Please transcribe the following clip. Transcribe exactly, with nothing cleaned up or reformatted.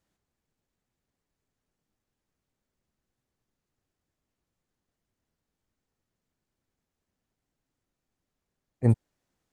انت